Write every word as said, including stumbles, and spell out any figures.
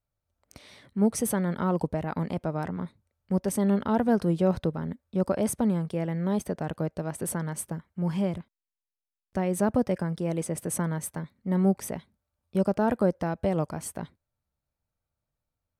Mukse-sanan alkuperä on epävarma, mutta sen on arveltu johtuvan joko espanjan kielen naista tarkoittavasta sanasta mujer tai zapotekan kielisestä sanasta namuxe, joka tarkoittaa pelokasta.